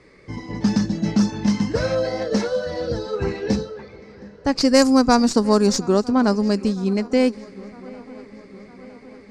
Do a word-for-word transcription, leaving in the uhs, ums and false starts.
Ταξιδεύουμε, πάμε στο βόρειο συγκρότημα να δούμε τι γίνεται.